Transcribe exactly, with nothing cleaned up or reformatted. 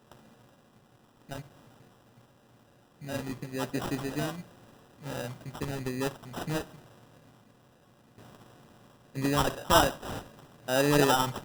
Man, you can just decision. Man, continue to just commit. And you don't cut. I really don't.